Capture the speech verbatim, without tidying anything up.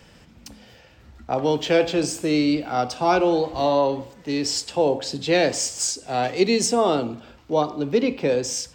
Uh, well, church, as the uh, title of this talk suggests, uh, it is on what Leviticus